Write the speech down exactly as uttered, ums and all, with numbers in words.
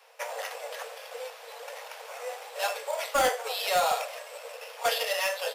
Now, before we start the uh, question and answer